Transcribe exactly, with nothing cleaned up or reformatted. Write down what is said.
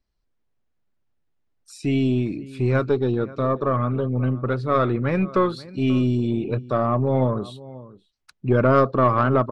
Sí, fíjate que yo estaba trabajando en una empresa de alimentos y estábamos, yo era trabajar en la